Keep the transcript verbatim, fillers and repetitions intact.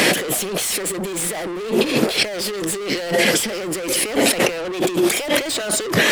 l'impression que ça faisait des années que, je veux dire, ça aurait dû être fait. Fait qu'on était très, très chanceux